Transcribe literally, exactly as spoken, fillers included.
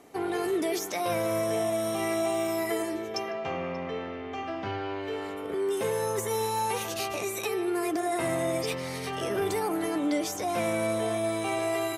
Don't understand. Music is in my blood. You don't understand.